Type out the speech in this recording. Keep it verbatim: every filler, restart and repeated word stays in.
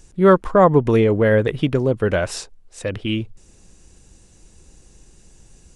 "You are probably aware that he delivered us," said he.